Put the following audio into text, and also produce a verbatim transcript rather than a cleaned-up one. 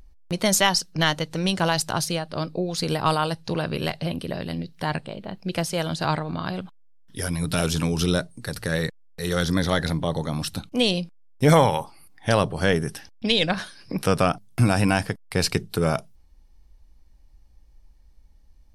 Miten sä näet, että minkälaista asiat on uusille alalle tuleville henkilöille nyt tärkeitä? Että mikä siellä on se arvomaailma? Ihan niin kuin täysin uusille, ketkä ei, ei ole esimerkiksi aikaisempaa kokemusta. Niin. Joo, helppo heitit. Niin on. Tota, lähinnä ehkä keskittyä